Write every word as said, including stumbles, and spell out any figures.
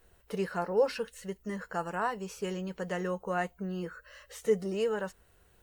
Три хороших цветных ковра висели неподалеку от них, стыдливо